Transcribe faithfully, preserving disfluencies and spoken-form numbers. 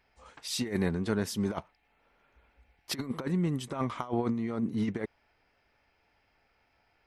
씨엔엔은 전했습니다. 지금까지 민주당 하원의원 이백